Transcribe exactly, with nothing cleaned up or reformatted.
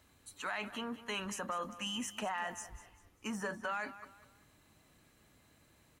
striking things about these cats is the dark